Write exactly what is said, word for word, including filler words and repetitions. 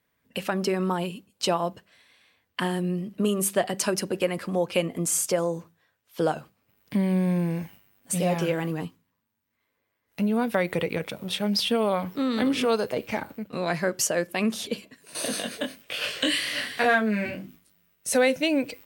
if I'm doing my job, um, means that a total beginner can walk in and still flow. Mm, That's the yeah. idea anyway. And you are very good at your job, so I'm sure, mm. I'm sure that they can. Oh, I hope so. Thank you. um, so I think